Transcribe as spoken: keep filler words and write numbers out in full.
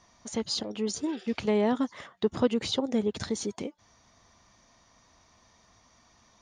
Conception d'usines nucléaires de production d'électricité.